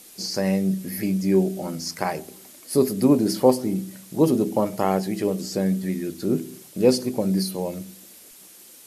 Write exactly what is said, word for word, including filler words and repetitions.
send video on Skype. So to do this, firstly, go to the contacts which you want to send video to. Just click on this one